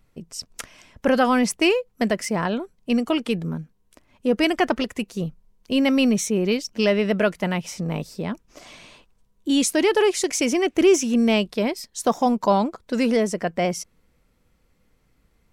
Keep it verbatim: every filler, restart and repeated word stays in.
Έτσι. Πρωταγωνιστή, μεταξύ άλλων, η Νικόλ Κίντμαν, η οποία είναι καταπληκτική. Είναι mini series, δηλαδή δεν πρόκειται να έχει συνέχεια. Η ιστορία τώρα έχει ως εξής. Είναι τρεις γυναίκες στο Χονγκ Κονγκ του δύο χιλιάδες δεκατέσσερα.